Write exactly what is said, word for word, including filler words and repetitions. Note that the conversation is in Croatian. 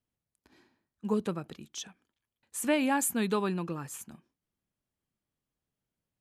Gotova priča. Sve je jasno i dovoljno glasno.